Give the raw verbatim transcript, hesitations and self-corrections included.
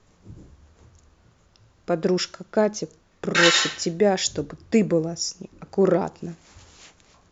подружка катя просит тебя чтобы ты была с ней аккуратно